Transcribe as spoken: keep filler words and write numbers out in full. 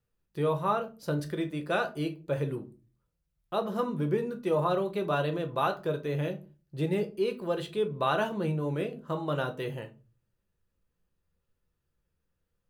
त्योहार संस्कृति का एक पहलू। अब हम विभिन्न त्योहारों के बारे में बात करते हैं जिन्हें एक वर्ष के बारह महीनों में हम मनाते हैं।